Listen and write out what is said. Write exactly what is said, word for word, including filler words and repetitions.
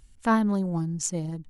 Finally one said,